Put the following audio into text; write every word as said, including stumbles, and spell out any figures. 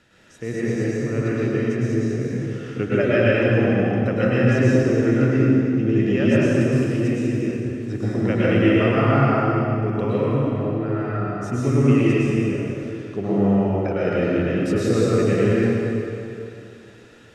Sí, sí, sí, una referencia. Creo que la era como también es dividirías así como que llevaba un botón, una símbolo y como para el proceso de